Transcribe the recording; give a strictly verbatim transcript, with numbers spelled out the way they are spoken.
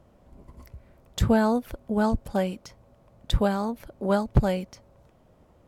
twelve well plate, twelve well plate.